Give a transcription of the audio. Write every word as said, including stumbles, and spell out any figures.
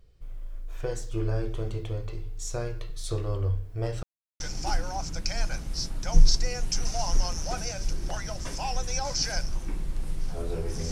first July twenty twenty. Site Sololo. Method. Fire off the cannons. Don't stand too long on one end or you'll fall in the ocean. How's everything?